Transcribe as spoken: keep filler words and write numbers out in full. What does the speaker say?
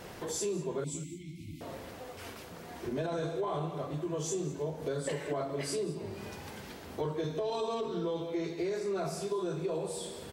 cinco, verso Primera de Juan, capítulo cinco, versos cuatro y cinco. Porque todo lo que es nacido de Dios